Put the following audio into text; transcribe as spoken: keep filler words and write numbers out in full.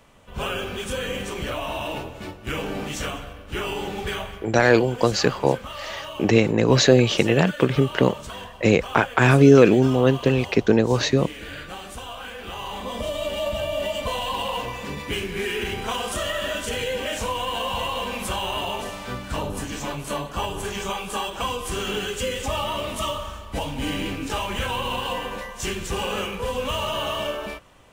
dar algún consejo de negocios en general. Por ejemplo, eh, ¿ha, ¿ha habido algún momento en el que tu negocio